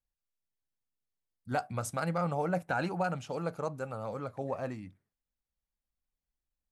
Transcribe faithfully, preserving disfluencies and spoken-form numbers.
لا ما اسمعني بقى، انا هقول لك تعليقه بقى، انا مش هقول لك رد، انا هقول لك هو قال ايه.